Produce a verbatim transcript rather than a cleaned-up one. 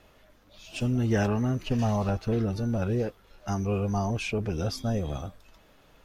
چون نگرانند که مهارتهای لازم برای امرار معاش را به دست نیاورند.